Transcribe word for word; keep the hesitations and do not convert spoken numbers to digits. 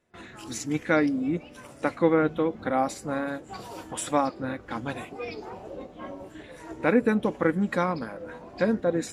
vznikají takovéto krásné posvátné kameny. Tady tento první kámen, ten tady